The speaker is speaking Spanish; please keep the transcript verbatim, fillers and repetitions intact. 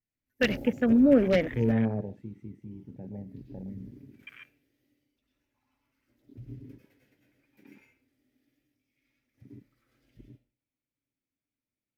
pero es que son muy buenas. Claro, sí, sí, sí, totalmente, totalmente.